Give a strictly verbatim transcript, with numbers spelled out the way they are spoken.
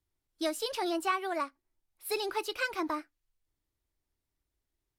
有新成员加入了，司令快去看看吧。